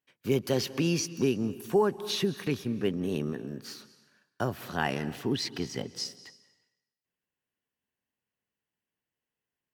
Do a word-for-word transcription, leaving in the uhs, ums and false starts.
wird das Biest wegen vorzüglichen Benehmens auf freien Fuß gesetzt.